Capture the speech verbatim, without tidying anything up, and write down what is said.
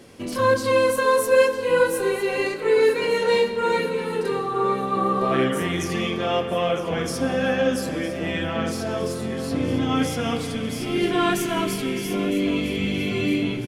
Touches us with music, revealing bright new dawn. By raising up our voices within ourselves to sing, ourselves to sing, ourselves to sing.